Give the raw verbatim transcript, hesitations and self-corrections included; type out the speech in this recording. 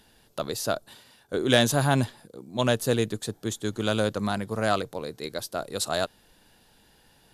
Yleensähän monet selitykset pystyy kyllä löytämään niin kuin reaalipolitiikasta, jos ajat.